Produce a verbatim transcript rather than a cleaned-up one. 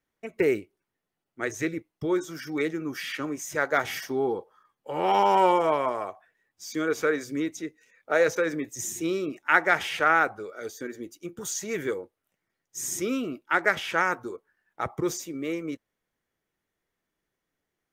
Tentei, mas ele pôs o joelho no chão e se agachou. Oh! Senhora Sarah Smith, aí a Sarah Smith, sim, agachado. Aí o senhor Smith, impossível. Sim, agachado. Aproximei-me